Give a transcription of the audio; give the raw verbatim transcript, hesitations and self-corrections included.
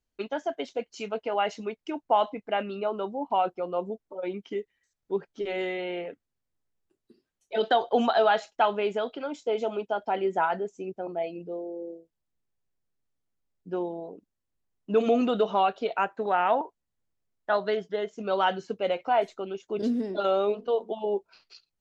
muito essa perspectiva que eu acho muito que o pop, pra mim, é o novo rock, é o novo punk, porque eu, tão, uma, eu acho que talvez eu que não esteja muito atualizada, assim, também do, do, do mundo do rock atual, talvez desse meu lado super eclético, eu não escute uhum. tanto o,